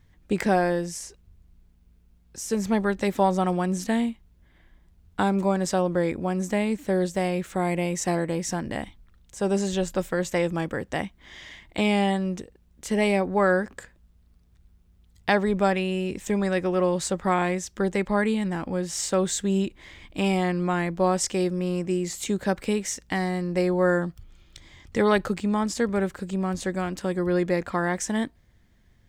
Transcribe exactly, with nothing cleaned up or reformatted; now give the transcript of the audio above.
because since my birthday falls on a Wednesday, I'm going to celebrate Wednesday, Thursday, Friday, Saturday, Sunday. So this is just the first day of my birthday. And today at work, everybody threw me like a little surprise birthday party, and that was so sweet. And my boss gave me these two cupcakes, and they were they were like Cookie Monster, but if Cookie Monster got into like a really bad car accident.